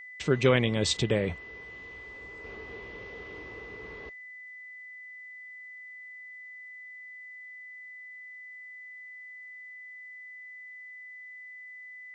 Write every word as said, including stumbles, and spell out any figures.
for joining us today.